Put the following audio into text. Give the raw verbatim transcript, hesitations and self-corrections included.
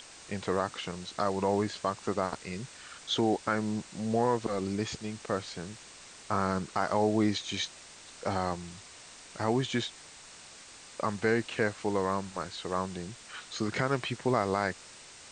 interactions, I would always factor that in. So I'm more of a listening person, and I always just um I always just I'm very careful around my surroundings. So the kind of people I like